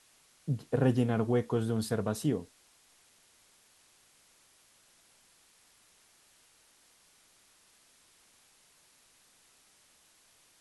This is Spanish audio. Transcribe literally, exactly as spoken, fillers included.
rellenar huecos de un ser vacío.